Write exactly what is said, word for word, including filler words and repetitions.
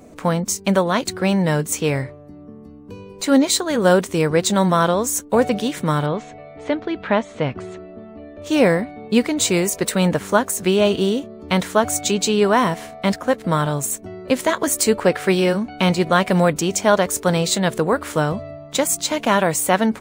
point in the light green nodes here. To initially load the original models or the G I F models, simply press six. Here, you can choose between the Flux V A E and Flux G G U F and Clip models. If that was too quick for you and you'd like a more detailed explanation of the workflow, just check out our seven